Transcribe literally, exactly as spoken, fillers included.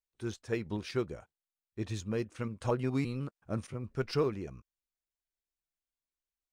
does table sugar. It is made from toluene and from petroleum.